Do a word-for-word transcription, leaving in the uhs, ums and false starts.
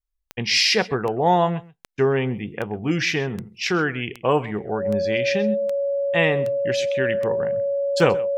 and shepherd along during the evolution and maturity of your organization and your security program. So